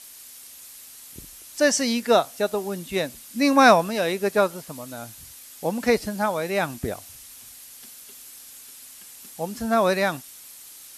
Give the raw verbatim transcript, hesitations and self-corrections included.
这是一个叫做问卷。另外，我们有一个叫做什么呢？我们可以称它为量表。我们称它为量。